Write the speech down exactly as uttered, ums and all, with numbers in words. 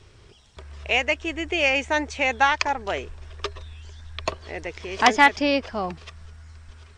ए देखी दीदी ऐसा छेदा करबे। ए देखिए। अच्छा ठीक हो।